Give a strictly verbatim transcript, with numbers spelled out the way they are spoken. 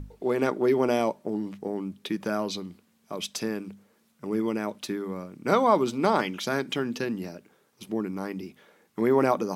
Went out, we went out on, on two thousand. I was ten, and we went out to, uh, no, I was nine, because I hadn't turned ten yet. I was born in ninety. And we went out to the